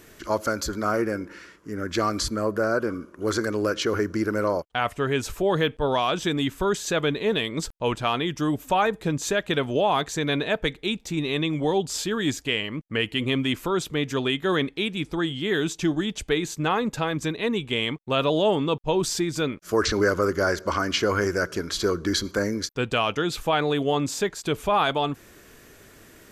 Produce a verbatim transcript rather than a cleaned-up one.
offensive night, and you know, John smelled that and wasn't going to let Shohei beat him at all. After his four-hit barrage in the first seven innings, Ohtani drew five consecutive walks in an epic eighteen-inning World Series game, making him the first major leaguer in eighty-three years to reach base nine times in any game, let alone the postseason. Fortunately, we have other guys behind Shohei that can still do some things. The Dodgers finally won six to five on